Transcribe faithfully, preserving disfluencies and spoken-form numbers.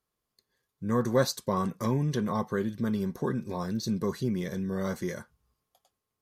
Nordwestbahn owned and operated many important lines in Bohemia and Moravia.